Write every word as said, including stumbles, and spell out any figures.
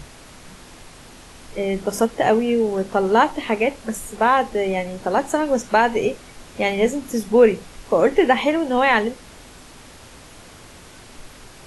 اتبسطت قوي وطلعت حاجات، بس بعد يعني طلعت سمك بس بعد ايه يعني لازم تصبري، فقلت ده حلو ان هو يعلم